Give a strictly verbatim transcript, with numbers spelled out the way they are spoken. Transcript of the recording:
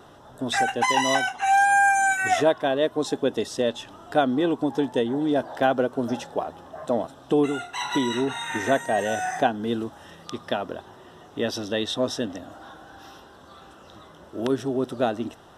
com setenta e nove, Jacaré com cinquenta e sete, Camelo com trinta e um e a Cabra com vinte e quatro. Então, ó, touro, peru, jacaré, camelo e cabra. E essas daí são acendendo. Hoje o outro galinho que